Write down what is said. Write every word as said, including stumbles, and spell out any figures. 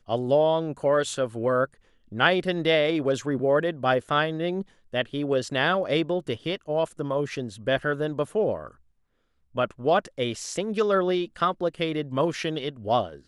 A long course of work, night and day, was rewarded by finding that he was now able to hit off the motions better than before. But what a singularly complicated motion it was!